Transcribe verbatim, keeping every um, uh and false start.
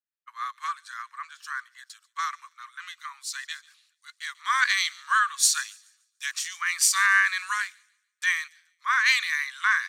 I apologize, but I'm just trying to get to the bottom of it. Now, let me go and say this. If my Aunt Myrtle say that you ain't signing right, then my auntie ain't lying.